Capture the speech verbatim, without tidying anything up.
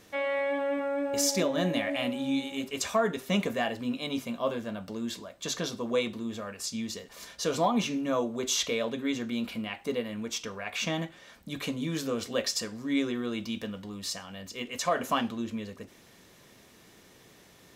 is still in there, and you, it, it's hard to think of that as being anything other than a blues lick, just because of the way blues artists use it. So as long as you know which scale degrees are being connected and in which direction, you can use those licks to really, really deepen the blues sound. And it's, it, it's hard to find blues music that